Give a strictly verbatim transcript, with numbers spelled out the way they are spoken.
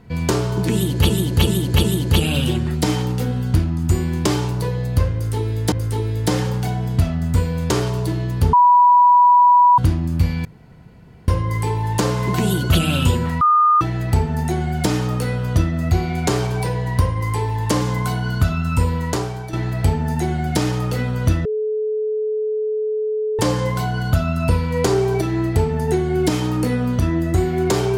B B B B game. B game.